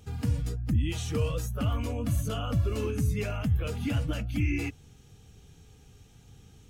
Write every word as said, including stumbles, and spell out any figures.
Еще останутся друзья, как я, такие.